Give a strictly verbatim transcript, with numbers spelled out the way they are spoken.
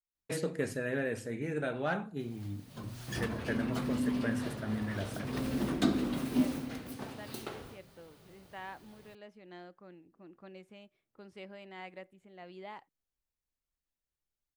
Eso que se debe de seguir gradual y que tenemos consecuencias también en la salud. Cierto, totalmente cierto. Está muy relacionado con, con, con ese consejo de nada gratis en la vida.